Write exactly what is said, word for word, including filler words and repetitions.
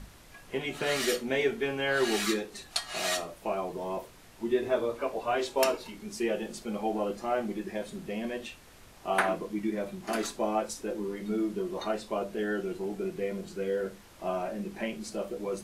Anything that may have been there will get uh, filed off. We did have a couple high spots. You can see I didn't spend a whole lot of time. We did have some damage, uh, but we do have some high spots that were removed. There was a high spot there. There's a little bit of damage there, uh, and the paint and stuff that was